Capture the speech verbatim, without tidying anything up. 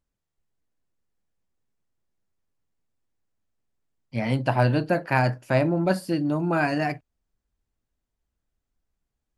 يعني انت حضرتك هتفهمهم بس ان هما لا.